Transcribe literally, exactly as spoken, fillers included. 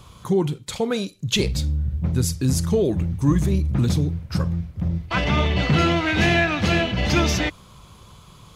Called Tommy Jet, this is called Groovy Little Trip. I